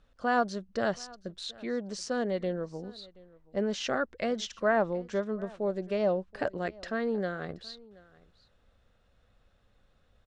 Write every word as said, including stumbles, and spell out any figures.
Clouds of dust obscured the sun at intervals, and the sharp-edged gravel driven before the gale cut like tiny knives.